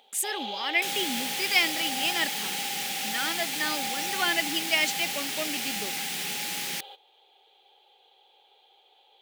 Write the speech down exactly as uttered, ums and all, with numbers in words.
Sir, warranty ಮುಗ್ದಿದೆ ಅಂದ್ರೆ ಏನರ್ಥ? ನಾನದ್ನ ಒಂದು ವಾರದ ಹಿಂದೆ ಅಷ್ಟೇ ಕೊಂಡ್ಕೊಂಡಿದ್ದು.